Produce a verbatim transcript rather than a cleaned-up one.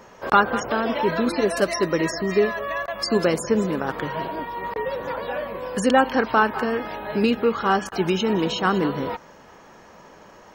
पाकिस्तान के दूसरे सबसे बड़े सूबे सूबा सिंध में वाक़ है। जिला थरपारकर मीरपुर खास डिवीजन में शामिल है।